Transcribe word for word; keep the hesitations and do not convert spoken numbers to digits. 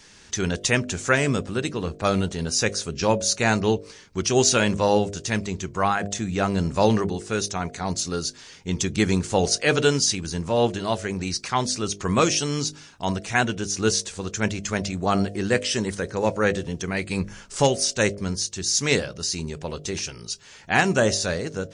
to an attempt to frame a political opponent in a sex for jobs scandal, which also involved attempting to bribe two young and vulnerable first-time councillors into giving false evidence. He was involved in offering these councillors promotions on the candidates list for the twenty twenty-one election if they cooperated into making false statements to smear the senior politicians. And they say that